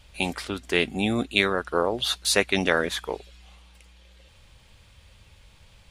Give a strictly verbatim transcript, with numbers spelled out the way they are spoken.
include the New Era Girls Secondary School.